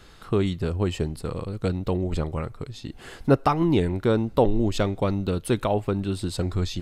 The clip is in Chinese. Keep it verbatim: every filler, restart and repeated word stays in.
刻意的会选择跟动物相关的科系。那当年跟动物相关的最高分就是生科系，